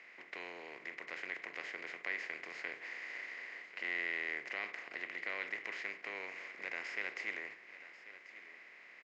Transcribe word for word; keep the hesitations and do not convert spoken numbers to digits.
de importación y exportación de esos países. Entonces, que Trump haya aplicado el diez por ciento de arancel a Chile